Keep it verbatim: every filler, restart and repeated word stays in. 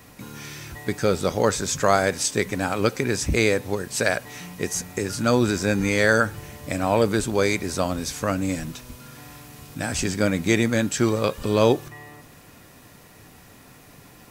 because the horse's stride is sticking out. Look at his head where it's at. It's, his nose is in the air and all of his weight is on his front end. Now she's going to get him into a lope.